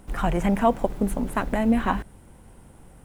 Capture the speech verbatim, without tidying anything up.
ขอดิฉันเข้าพบคุณสมศักดิ์ได้ไหมคะ